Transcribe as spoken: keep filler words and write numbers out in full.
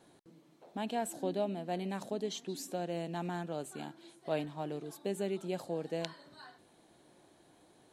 مگه از خدامه، ولی نه خودش دوست داره نه من راضیم با این حال و روز. بذارید یه خورده